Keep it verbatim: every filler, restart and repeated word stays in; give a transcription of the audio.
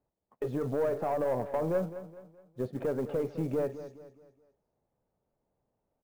Is your boy Talanoa Hufanga? Just because in case he gets